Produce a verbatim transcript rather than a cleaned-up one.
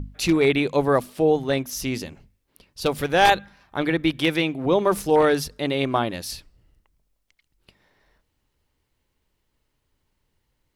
two eighty over a full-length season. So for that, I'm going to be giving Wilmer Flores an A minus.